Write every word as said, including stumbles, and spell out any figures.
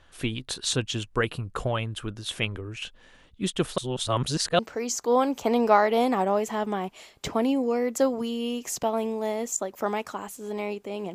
feats, such as breaking coins with his fingers, used to fuzzle some. In preschool and kindergarten, I'd always have my twenty words a week spelling list, like for my classes and everything. And